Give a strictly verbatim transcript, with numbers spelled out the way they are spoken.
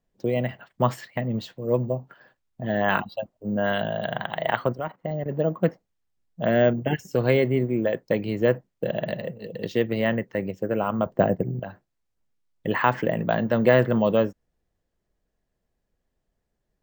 يعني إحنا في مصر يعني مش في أوروبا، آآ عشان آخُد راحتي يعني للدرجة دي. آآ بس وهي دي التجهيزات شِبه يعني التجهيزات العامة بتاعة ال الحفلة يعني بقى، أنت مجهّز للموضوع إز